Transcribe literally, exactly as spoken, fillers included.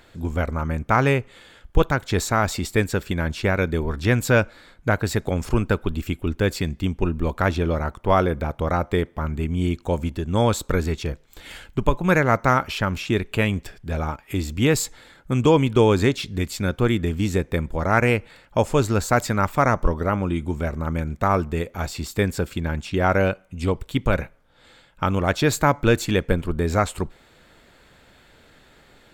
guvernamentale pot accesa asistență financiară de urgență dacă se confruntă cu dificultăți în timpul blocajelor actuale datorate pandemiei covid nouăsprezece. După cum relata Shamshir Kent de la S B S, în două mii douăzeci, deținătorii de vize temporare au fost lăsați în afara programului guvernamental de asistență financiară JobKeeper. Anul acesta, plățile pentru dezastru